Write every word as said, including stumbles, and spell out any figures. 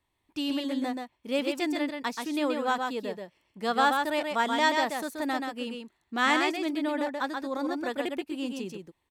ടീമിൽ നിന്ന് രവിചന്ദ്രൻ അശ്വിനെ ഒഴിവാക്കിയത് ഗവാസ്കറെ വല്ലാതെ അസ്വസ്ഥനാക്കുകയും മാനേജ്മെന്റിനോട് അത് തുറന്നു പ്രകടിപ്പിക്കുകയും ചെയ്തു.